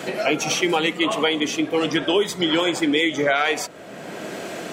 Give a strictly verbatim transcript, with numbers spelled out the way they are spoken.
A gente estima ali que a gente vai investir em torno de dois milhões e meio de reais